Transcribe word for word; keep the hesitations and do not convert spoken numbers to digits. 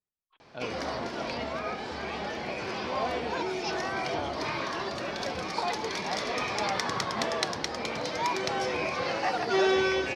Ừ.